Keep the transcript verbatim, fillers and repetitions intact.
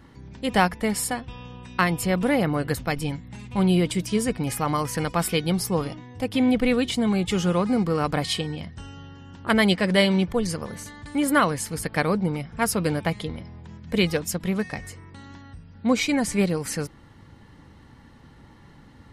«Итак, Тесса...» «Антия Брея, мой господин». У нее чуть язык не сломался на последнем слове. Таким непривычным и чужеродным было обращение. Она никогда им не пользовалась, не зналась с высокородными, особенно такими. Придется привыкать. Мужчина сверился с